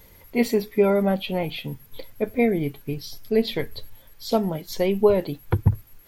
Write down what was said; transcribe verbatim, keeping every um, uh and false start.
This is pure imagination, a period piece, literate, some might say wordy.